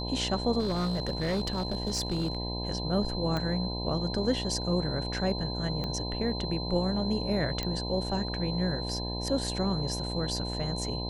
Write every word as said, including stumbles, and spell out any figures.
He shuffled along at the very top of his speed, his mouth watering, while the delicious odor of tripe and onions appeared to be borne on the air to his olfactory nerves, so strong is the force of fancy.